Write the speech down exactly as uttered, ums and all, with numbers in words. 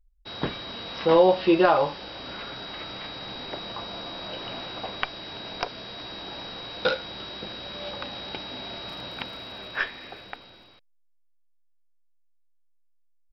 So off you go.